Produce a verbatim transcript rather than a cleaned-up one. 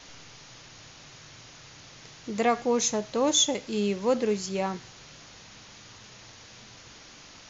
дракоша тоша и его друзья